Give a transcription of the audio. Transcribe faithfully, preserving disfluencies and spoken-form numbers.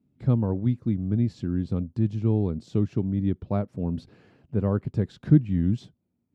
become our weekly mini-series on digital and social media platforms that architects could use